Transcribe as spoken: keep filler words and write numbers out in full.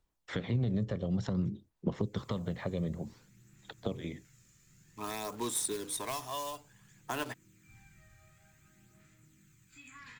في حين ان انت لو مثلا المفروض تختار بين حاجه منهم، تختار ايه؟ آه بص بصراحة، أنا